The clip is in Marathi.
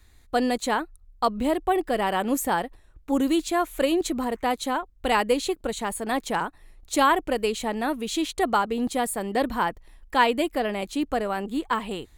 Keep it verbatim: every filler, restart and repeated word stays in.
पन्नच्या अभ्यर्पण करारानुसार, पूर्वीच्या फ्रेंच भारताच्या प्रादेशिक प्रशासनाच्या चार प्रदेशांना विशिष्ट बाबींच्या संदर्भात कायदे करण्याची परवानगी आहे.